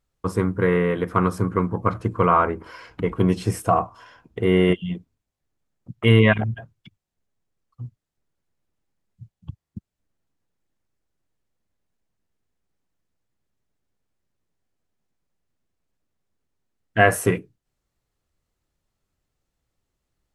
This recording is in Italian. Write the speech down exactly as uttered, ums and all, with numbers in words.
sempre, le fanno sempre un po' particolari e quindi ci sta. E, e, eh, eh sì,